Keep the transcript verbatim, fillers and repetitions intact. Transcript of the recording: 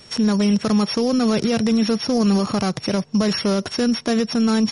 информационного и организационного характера. Большой акцент ставится на